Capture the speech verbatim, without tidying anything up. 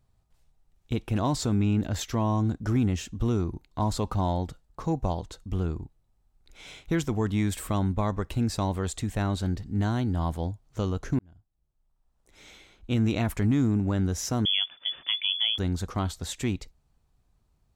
It can also mean a strong greenish blue, also called cobalt blue. Here's the word used from Barbara Kingsolver's two thousand nine novel, The Lacuna. In the afternoon, when the sun buildings across the street,